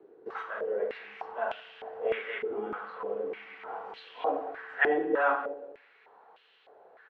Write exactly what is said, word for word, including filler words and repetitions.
And uh,